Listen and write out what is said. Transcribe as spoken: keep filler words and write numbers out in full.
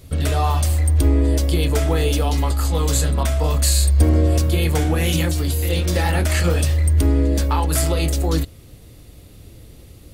It off. Gave away all my clothes and my books. Gave away everything that I could. I was late for the